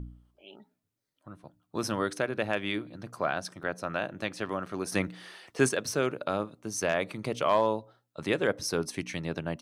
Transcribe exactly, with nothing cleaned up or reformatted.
Wonderful. Well, listen, we're excited to have you in the class. Congrats on that. And thanks, everyone, for listening to this episode of The Zag. You can catch all of the other episodes featuring the other nineteen